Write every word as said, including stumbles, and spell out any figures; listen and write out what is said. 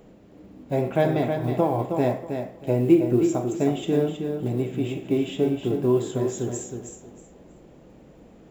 And climax, on top of that, can lead to substantial magnification to those stresses.